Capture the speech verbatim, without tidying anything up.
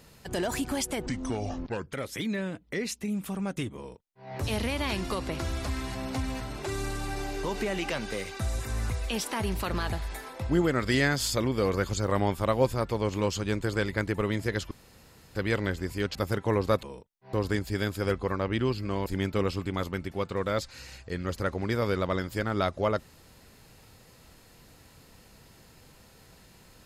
Patológico Estético patrocina este informativo. Herrera en COPE. COPE Alicante. Estar informado. Muy buenos días, saludos de José Ramón Zaragoza a todos los oyentes de Alicante y provincia que escuchan este viernes dieciocho. Te acerco los datos de incidencia del coronavirus, no conocimiento de las últimas veinticuatro horas en nuestra comunidad de la Valenciana, la cual